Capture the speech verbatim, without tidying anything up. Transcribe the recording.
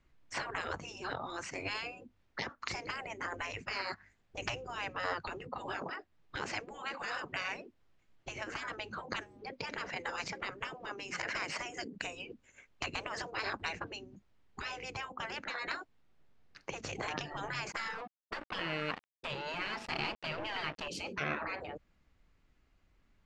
Sau đó thì họ sẽ học trên các nền tảng đấy và những cái người mà có nhu cầu học á, họ sẽ mua cái khóa học đấy. Thì thực ra là mình không cần nhất thiết là phải nói trước đám đông mà mình sẽ phải xây dựng cái cái cái nội dung bài học đấy và mình quay video clip lại đó. Thì chị thấy cái hướng này sao? Tức là chị sẽ kiểu như là chị sẽ tạo ra những